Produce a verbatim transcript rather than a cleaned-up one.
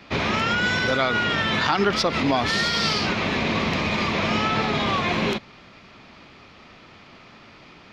There are hundreds of mosques.